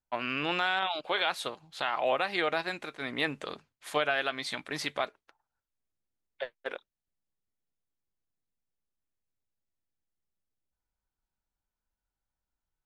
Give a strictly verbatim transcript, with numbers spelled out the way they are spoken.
Un, una, un juegazo, o sea, horas y horas de entretenimiento fuera de la misión principal. Pero